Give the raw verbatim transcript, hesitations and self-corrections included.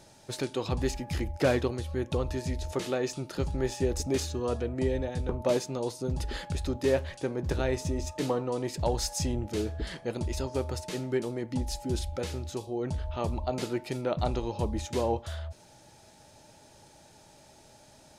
Wisst doch, habt ihr's gekriegt? Geil, doch mich mit Dante sie zu vergleichen, trifft mich jetzt nicht so hart, wenn wir in einem weißen Haus sind. Bist du der, der mit dreißig immer noch nicht ausziehen will? Während ich auf Rappers in bin, um mir Beats fürs Battlen zu holen, haben andere Kinder andere Hobbys, wow.